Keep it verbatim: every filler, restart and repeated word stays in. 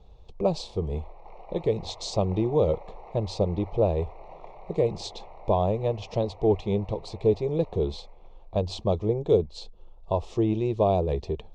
blasphemy against Sunday work and Sunday play, against buying and transporting intoxicating liquors, and smuggling goods are freely violated.